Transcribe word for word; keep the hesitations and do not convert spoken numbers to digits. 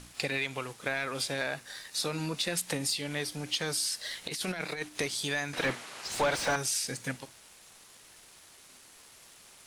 querer involucrar, o sea, son muchas tensiones, muchas, es una red tejida entre fuerzas, entre